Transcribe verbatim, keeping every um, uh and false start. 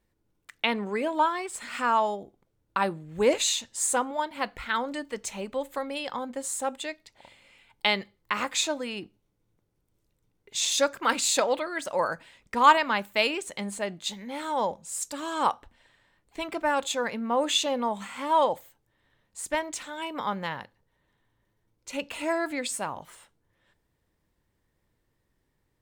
and realize how I wish someone had pounded the table for me on this subject and actually shook my shoulders or got in my face and said, Janelle, stop. Think about your emotional health. Spend time on that. Take care of yourself.